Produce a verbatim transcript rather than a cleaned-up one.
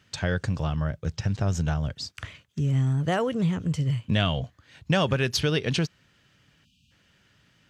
tire conglomerate with ten thousand dollars. Yeah, that wouldn't happen today. No, no, but it's really interesting.